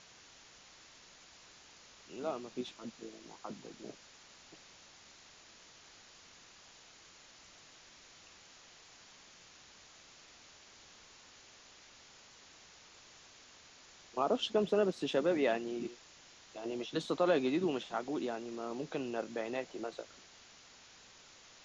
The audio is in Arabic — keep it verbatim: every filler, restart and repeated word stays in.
لا مفيش حد محدد يعني. ما اعرفش كام سنة بس شباب يعني. يعني مش لسه طالع جديد ومش عجول يعني، ما ممكن اربعيناتي مثلا.